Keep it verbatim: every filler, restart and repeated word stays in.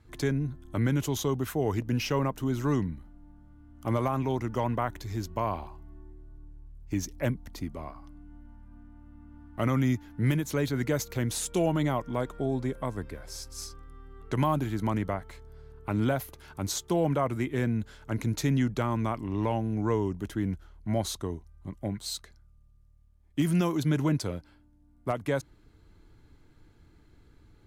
In, a minute or so before, he'd been shown up to his room, and the landlord had gone back to his bar, his empty bar. And only minutes later the guest came storming out like all the other guests, demanded his money back, and left and stormed out of the inn and continued down that long road between Moscow and Omsk. Even though it was midwinter, that guest